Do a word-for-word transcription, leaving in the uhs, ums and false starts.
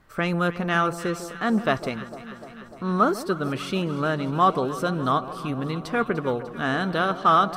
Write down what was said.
Framework analysis and vetting. Most of the machine learning models are not human interpretable and are hard